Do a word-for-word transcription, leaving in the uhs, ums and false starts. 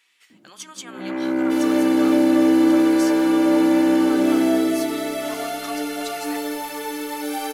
後々あのヤマハから発売されたドラムです。完全にこっちですね。